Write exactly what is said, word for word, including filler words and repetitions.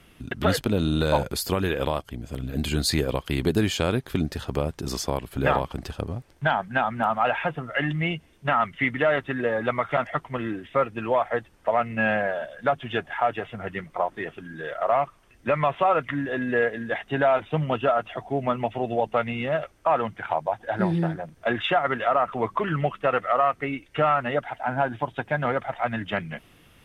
بالنسبة للأسترالي العراقي مثلا اللي عنده جنسية عراقية بيقدر يشارك في الانتخابات إذا صار في العراق نعم. انتخابات؟ نعم نعم نعم على حسب علمي نعم. في بداية لما كان حكم الفرد الواحد طبعا لا توجد حاجة اسمها ديمقراطية في العراق. لما صارت الاحتلال ثم جاءت حكومة المفروض وطنية قالوا انتخابات. أهلا وسهلا. الشعب العراقي وكل مغترب عراقي كان يبحث عن هذه الفرصة كأنه يبحث عن الجنة.